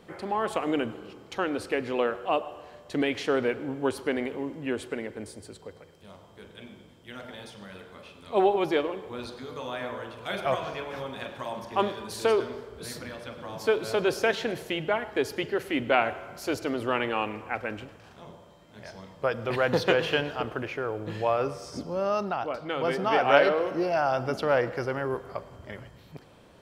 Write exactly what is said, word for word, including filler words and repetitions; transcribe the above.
tomorrow, so I'm going to turn the scheduler up to make sure that we're spinning, you're spinning up instances quickly. Yeah, good. And you're not going to answer my other question, though. Oh, what was the other one? Was Google I O Origin? I was probably oh. the only one that had problems getting um, into the system. So, Did anybody else have problems so, with that? So the session feedback, the speaker feedback system is running on App Engine. Oh, excellent. Yeah. But the registration, I'm pretty sure was, well, not. What? No, was the, not, the right? I O? Yeah, that's right, because I remember, oh, anyway.